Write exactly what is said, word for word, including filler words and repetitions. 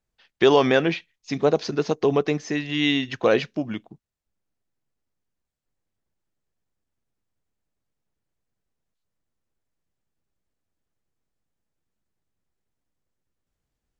Pelo menos cinquenta por cento dessa turma tem que ser de, de colégio público.